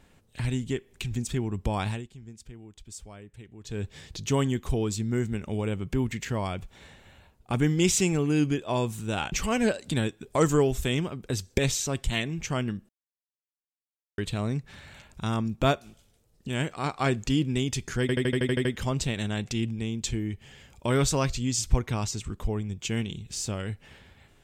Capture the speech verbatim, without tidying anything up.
How do you get convince people to buy? How do you convince people to persuade people to, to join your cause, your movement or whatever, build your tribe? I've been missing a little bit of that. I'm trying to, you know, overall theme as best as I can, trying to storytelling. Um, but, you know, I, I did need to create content, and I did need to, I also like to use this podcast as recording the journey. So